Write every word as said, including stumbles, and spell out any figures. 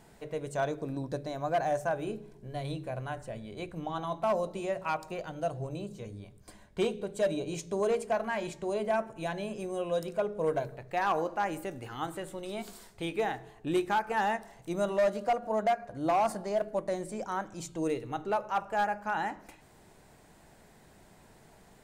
कहते बेचारे को लूटते हैं, मगर ऐसा भी नहीं करना चाहिए। एक मानवता होती है आपके अंदर होनी चाहिए, ठीक। तो चलिए स्टोरेज करना है, स्टोरेज आप यानी इम्यूनोलॉजिकल प्रोडक्ट क्या होता है इसे ध्यान से सुनिए, ठीक है। लिखा क्या है, immunological product loss there potency on storage, मतलब अब क्या रखा है